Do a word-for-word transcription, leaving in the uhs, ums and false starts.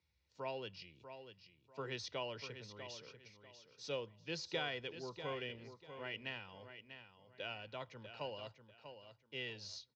for his scholarship and research. So this guy that we're quoting right now, uh, Doctor McCullough, is